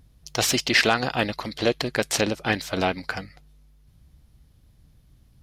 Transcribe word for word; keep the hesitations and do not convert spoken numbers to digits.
dass sich die Schlange eine komplette Gazelle einverleiben kann.